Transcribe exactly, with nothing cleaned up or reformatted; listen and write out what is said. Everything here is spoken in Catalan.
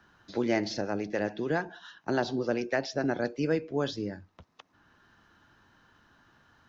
Pollença de literatura en les modalitats de narrativa i poesia.